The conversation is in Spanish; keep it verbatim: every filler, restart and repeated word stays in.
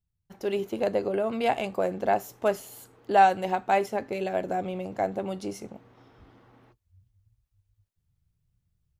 turísticas de Colombia encuentras pues la bandeja paisa, que la verdad a mí me encanta muchísimo.